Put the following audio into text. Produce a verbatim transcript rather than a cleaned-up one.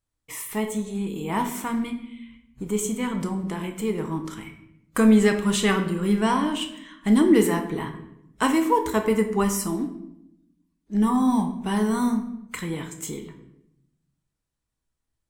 Fatigués et affamés, ils décidèrent donc d'arrêter de rentrer. Comme ils approchèrent du rivage, un homme les appela. « Avez-vous attrapé des poissons ?»« Non, pas un » crièrent-ils.